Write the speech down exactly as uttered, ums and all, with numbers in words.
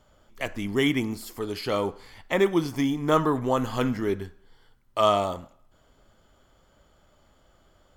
at the ratings for the show, and it was the number one hundred uh,